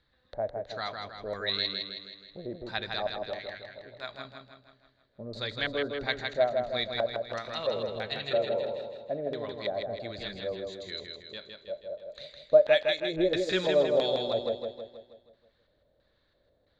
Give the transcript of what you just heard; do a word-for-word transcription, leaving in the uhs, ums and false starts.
Trout Quarry, had it that that one. It's like, remember Patrick Trout played Patrick Trout? Oh, Patrick Trout. World, yeah, he was in those two. Yep, yep, yep. But a similar role.